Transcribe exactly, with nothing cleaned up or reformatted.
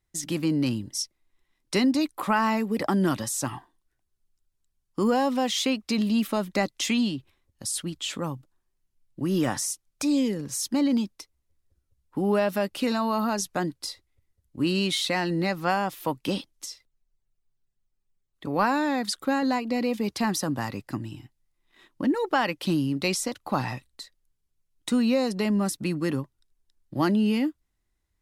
giving names. Then they cry with another song. Whoever shake the leaf of that tree, a sweet shrub, we are still smelling it. Whoever kill our husband, we shall never forget. The wives cry like that every time somebody come in. When nobody came, they sat quiet. Two years they must be widow. One year,